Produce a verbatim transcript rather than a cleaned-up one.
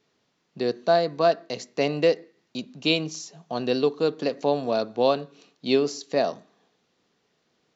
the Thai Baht extended its gains on the local platform while Bond yields fell